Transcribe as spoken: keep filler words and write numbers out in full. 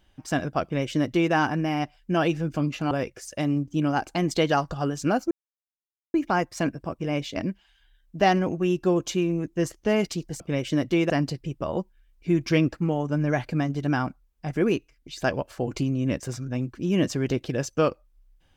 percent of the population that do that, and they're not even functional alcoholics, and you know that's end stage alcoholism. That's only five percent of the population. Then we go to there's thirty percent of the population that do that, of people who drink more than the recommended amount every week, which is like what fourteen units or something. Units are ridiculous, but